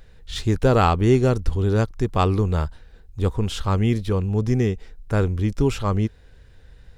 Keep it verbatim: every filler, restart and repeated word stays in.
সে তার আবেগ আর ধরে রাখতে পারল না যখন স্বামীর জন্মদিনে তার মৃত স্বামীর